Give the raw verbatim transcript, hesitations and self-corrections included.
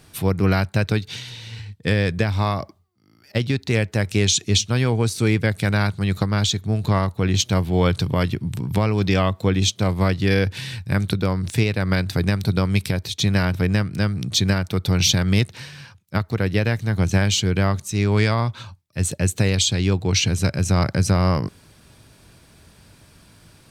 fordul át. Tehát, hogy de ha együtt éltek, és, és nagyon hosszú éveken át mondjuk a másik munkaalkoholista volt, vagy valódi alkoholista, vagy nem tudom, félrement, vagy nem tudom miket csinált, vagy nem, nem csinált otthon semmit, akkor a gyereknek az első reakciója, ez, ez teljesen jogos, ez a, ez a, ez a